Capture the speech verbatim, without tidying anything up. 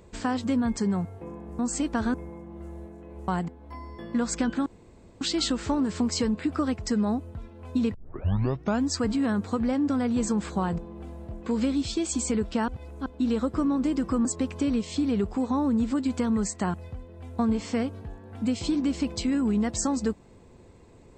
Phage dès maintenant. On sait par un Lorsqu'un plancher chauffant ne fonctionne plus correctement, il est panne soit dû à un problème dans la liaison froide. Pour vérifier si c'est le cas, il est recommandé de inspecter les fils et le courant au niveau du thermostat. En effet, des fils défectueux ou une absence de